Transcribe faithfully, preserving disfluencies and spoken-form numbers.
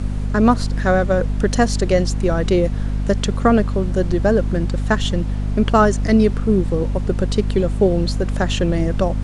I must, however, protest against the idea that to chronicle the development of fashion implies any approval of the particular forms that fashion may adopt.